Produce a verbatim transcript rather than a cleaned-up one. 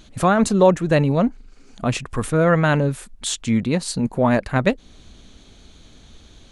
If I am to lodge with anyone, I should prefer a man of studious and quiet habit,